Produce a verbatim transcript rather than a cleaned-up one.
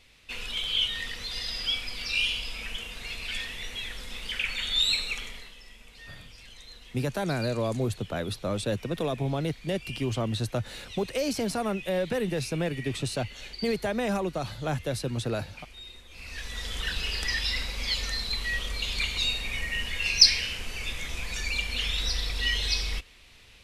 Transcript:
Mikä tänään eroaa muista päivistä on se, että me tullaan puhumaan net- nettikiusaamisesta, mutta ei sen sanan äh, perinteisessä merkityksessä. Nimittäin me ei haluta lähteä semmoiselle